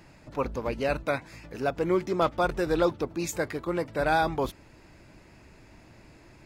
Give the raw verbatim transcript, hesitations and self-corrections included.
Puerto Vallarta. Es la penúltima parte de la autopista que conectará ambos